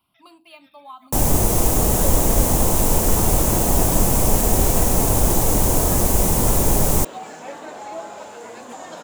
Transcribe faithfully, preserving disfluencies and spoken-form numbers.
มึงเตรียมตัวมึง